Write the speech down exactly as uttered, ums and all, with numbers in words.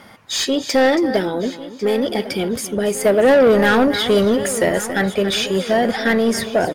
She turned down many attempts by several renowned remixers until she heard Honey's work.